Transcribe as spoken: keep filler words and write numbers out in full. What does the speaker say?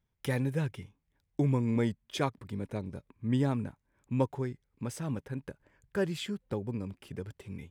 ꯀꯦꯅꯗꯥꯒꯤ ꯎꯃꯪ ꯃꯩ ꯆꯥꯛꯄꯒꯤ ꯃꯇꯥꯡꯗ ꯃꯤꯌꯥꯝꯅ ꯃꯈꯣꯏ ꯃꯁꯥ ꯃꯊꯟꯇ ꯀꯔꯤꯁꯨ ꯇꯧꯕ ꯉꯝꯈꯤꯗꯕ ꯊꯦꯡꯅꯩ꯫